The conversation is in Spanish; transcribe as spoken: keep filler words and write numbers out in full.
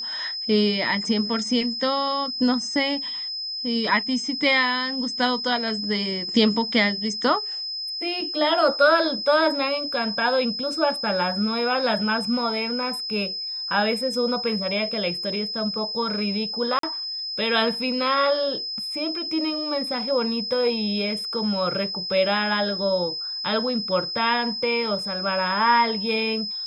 eh, al cien por ciento, no sé, eh, ¿a ti sí te han gustado todas las de tiempo que has visto? Sí, claro, todas, todas me han encantado, incluso hasta las nuevas, las más modernas, que a veces uno pensaría que la historia está un poco ridícula, pero al final siempre tienen un mensaje bonito y es como recuperar algo, algo importante o salvar a alguien